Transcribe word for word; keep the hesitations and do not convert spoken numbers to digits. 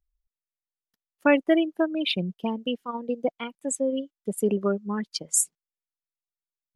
Further information can be found in the accessory The Silver Marches.